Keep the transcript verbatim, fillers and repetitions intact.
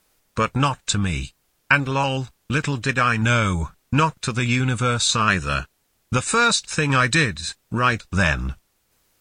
But not to me. And lol, little did I know, not to the universe either. The first thing I did, right then,